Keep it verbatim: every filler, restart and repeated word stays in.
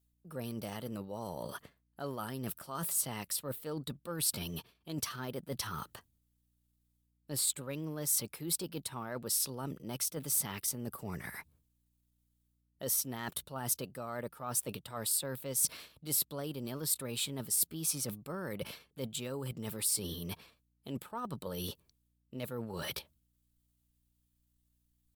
Granddad in the wall. A line of cloth sacks were filled to bursting and tied at the top. A stringless acoustic guitar was slumped next to the sacks in the corner. A snapped plastic guard across the guitar's surface displayed an illustration of a species of bird that Joe had never seen, and probably never would.